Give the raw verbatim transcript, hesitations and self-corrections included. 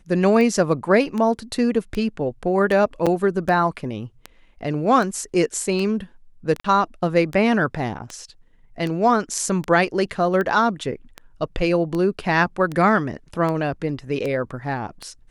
The noise of a great multitude of people poured up over the balcony, and once it seemed the top of a banner passed, and once some brightly colored object, a pale blue cap or garment thrown up into the air perhaps,